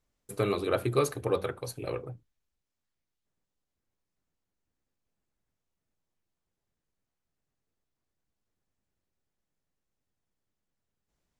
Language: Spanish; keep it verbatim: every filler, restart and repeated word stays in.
esto en los gráficos que por otra cosa, la verdad.